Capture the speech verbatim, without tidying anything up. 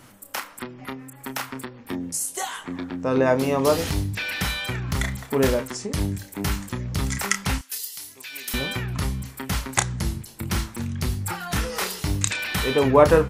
তাহলে আমি আবার করে রাখছি। এটা ওয়াটার